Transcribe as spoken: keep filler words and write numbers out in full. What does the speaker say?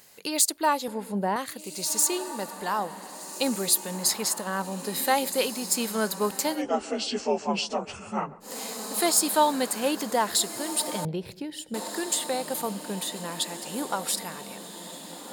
Eerste plaatje voor vandaag, dit is te zien met Blauw. In Brisbane is gisteravond de vijfde editie van het Botanica Festival van start gegaan. Een festival met hedendaagse kunst en lichtjes met kunstwerken van kunstenaars uit heel Australië.